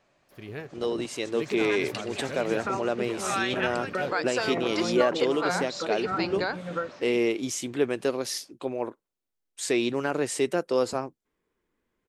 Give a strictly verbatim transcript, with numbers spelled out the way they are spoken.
No diciendo que muchas carreras como la medicina, la ingeniería, todo lo que sea cálculo, eh, y simplemente res- como seguir una receta, todas esas